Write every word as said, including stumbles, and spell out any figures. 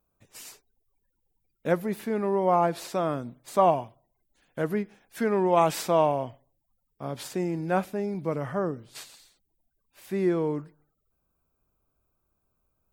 Every funeral I've son, saw, every funeral I saw, I've seen nothing but a hearse filled